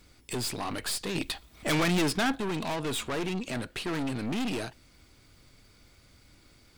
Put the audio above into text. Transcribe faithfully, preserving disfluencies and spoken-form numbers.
Islamic State. And when he is not doing all this writing and appearing in the media,